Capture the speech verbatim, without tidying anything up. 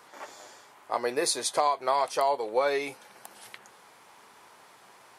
I mean, this is top notch all the way.